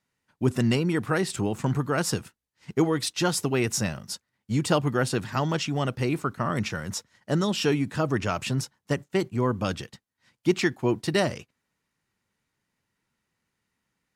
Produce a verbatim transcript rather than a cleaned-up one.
with the Name Your Price tool from Progressive. It works just the way it sounds. You tell Progressive how much you want to pay for car insurance, and they'll show you coverage options that fit your budget. Get your quote today.